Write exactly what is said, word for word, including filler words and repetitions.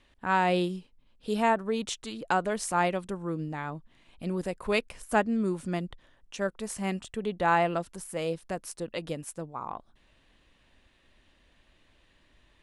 I... He had reached the other side of the room now, and with a quick, sudden movement, jerked his hand to the dial of the safe that stood against the wall.